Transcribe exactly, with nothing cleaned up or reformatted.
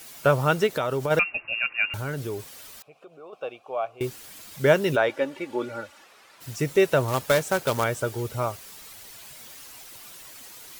तव्हांजे कारोबार ठाहिण जो हिकु ॿियो तरीक़ो आहे ॿियनि इलाइक़नि खे ॻोल्हणु जिते तव्हां पैसा कमाए सघो था।